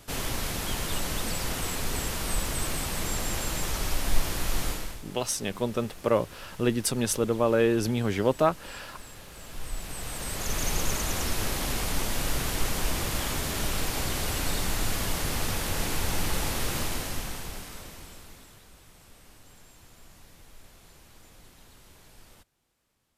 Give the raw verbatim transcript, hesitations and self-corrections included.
Vlastně content pro lidi, co mě sledovali z mýho života.